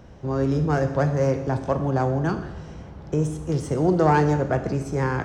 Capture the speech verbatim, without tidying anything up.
Modelismo después de la Fórmula uno. Es el segundo año que Patricia